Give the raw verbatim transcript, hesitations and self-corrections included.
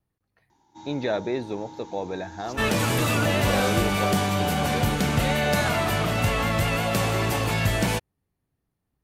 این جعبه زمخت قابل حمل